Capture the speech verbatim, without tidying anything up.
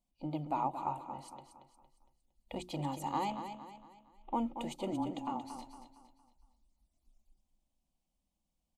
in den Bauch atmest. Durch die Nase ein und durch den Mund aus.